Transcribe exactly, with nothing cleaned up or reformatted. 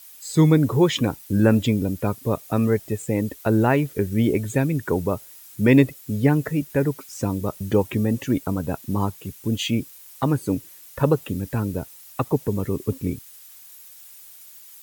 ꯁꯨꯃꯟ ꯘꯣꯁꯅ ꯂꯝꯖꯤꯡ ꯂꯝꯇꯥꯛꯄ ꯑꯃꯔꯇ꯭ꯌ ꯁꯦꯟ ꯑꯦ ꯂꯥꯏꯐ ꯔꯤꯑꯦꯛꯖꯥꯃꯤꯟ ꯀꯧꯕ ꯃꯤꯅꯤꯠ ꯌꯥꯡꯈꯩ ꯇꯔꯨꯛ ꯁꯥꯡꯕ ꯗꯣꯀꯨꯃꯦꯟꯇꯔꯤ ꯑꯃꯗ ꯃꯍꯥꯛꯀꯤ ꯄꯨꯟꯁꯤ ꯑꯃꯁꯨꯡ ꯊꯕꯛꯀꯤ ꯃꯇꯥꯡꯗ ꯑꯀꯨꯞꯄ ꯃꯔꯣꯜ ꯎꯠꯂꯤ꯫